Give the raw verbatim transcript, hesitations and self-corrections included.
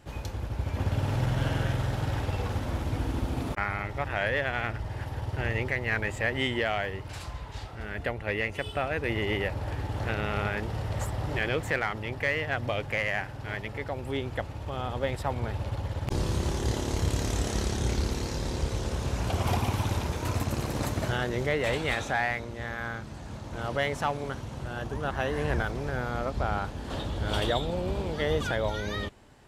À, có thể à, à, những căn nhà này sẽ di dời à, trong thời gian sắp tới, tại vì à, nhà nước sẽ làm những cái bờ kè, à, những cái công viên cặp à, ven sông này. À, những cái dãy nhà sàn nhà à, ven sông nè, à, chúng ta thấy những hình ảnh à, rất là à, giống cái Sài Gòn